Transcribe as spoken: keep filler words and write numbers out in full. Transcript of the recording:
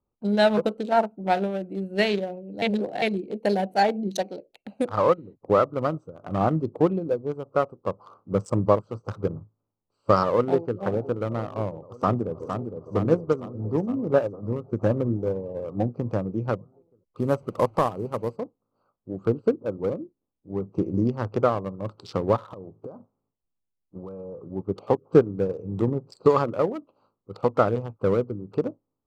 لا ما كنتش أعرف المعلومة دي، إزاي يعني؟ لإنه قال لي أنت اللي هتساعدني شكلك. هاقول لِك، وقبل ما أنسى، أنا عندي كل الأجهزة بتاعة الطبخ، بس ما باعرفش أستخدمها، فهاقول لِك الحاجات اللي أنا آه، بس عندي الأجهزة. بالنسبة للإندومي، لأ الإندومي بتتعمل آه، ممكن تعمليها ب في ناس بتقطّع عليها بصل وفلفل ألوان وتقليها كده على النار تشوّحها وبتاع، و وبتحُط الإندومي بتسلقها الأول، بتحُط عليها التوابل وكده